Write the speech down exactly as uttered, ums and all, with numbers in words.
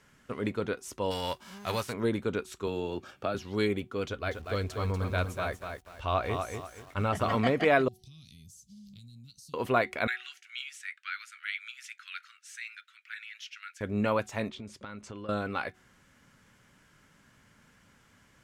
wasn't really good at sport. I wasn't really good at school, but I was really good at like going to my mum and dad's like parties. And I was like, oh, maybe I love parties. And then that's sort of like, and I loved music, but I wasn't very musical. I couldn't sing, I couldn't play any instruments. I had no attention span to learn. Like.